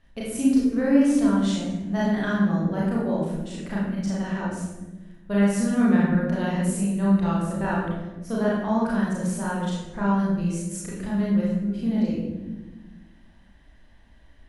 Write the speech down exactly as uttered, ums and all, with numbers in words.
It seemed very astonishing that an animal like a wolf should come into the house, but I soon remembered that I had seen no dogs about, so that all kinds of savage, prowling beasts could come in with impunity.